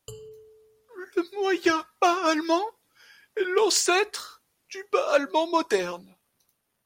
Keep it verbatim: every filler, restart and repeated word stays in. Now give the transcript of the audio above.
Le moyen bas allemand est l'ancêtre du bas allemand moderne.